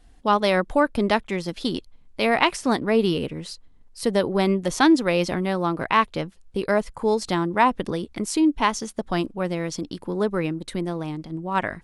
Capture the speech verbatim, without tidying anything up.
While they are poor conductors of heat, they are excellent radiators, so that when the sun's rays are no longer active, the Earth cools down rapidly and soon passes the point where there is an equilibrium between the land and water.